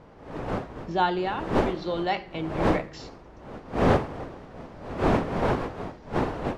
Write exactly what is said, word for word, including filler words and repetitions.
Zalia, Frisolac and Durex.